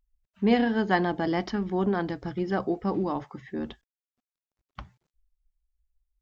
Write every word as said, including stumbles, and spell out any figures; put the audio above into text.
Mehrere seiner Ballette wurden an der Pariser Oper uraufgeführt.